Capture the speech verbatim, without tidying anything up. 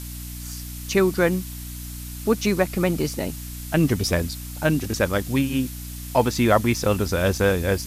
children, would you recommend Disney? one hundred percent. one hundred percent. Like, we, obviously, we sold as a, as a, as